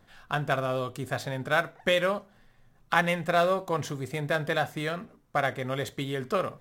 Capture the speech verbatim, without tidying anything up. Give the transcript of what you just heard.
han tardado quizás en entrar, pero han entrado con suficiente antelación para que no les pille el toro.